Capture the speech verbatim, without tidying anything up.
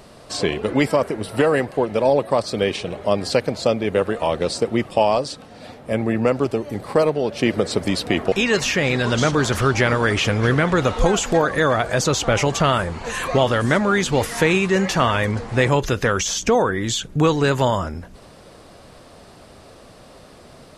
See, but we thought that it was very important that all across the nation, on the second Sunday of every August, that we pause and remember the incredible achievements of these people. Edith Shane and the members of her generation remember the post-war era as a special time. While their memories will fade in time, they hope that their stories will live on.